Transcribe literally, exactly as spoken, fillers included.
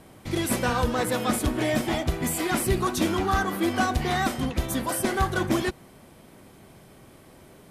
Cristal, mas é fácil prever. E se assim continuar o fim tá perto, se você não tranquilizar